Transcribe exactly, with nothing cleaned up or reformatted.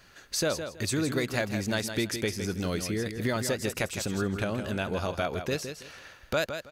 So, so it's really it's great really to have these nice big spaces of noise here. If you're on set, just capture some room tone, and that will help out with this. But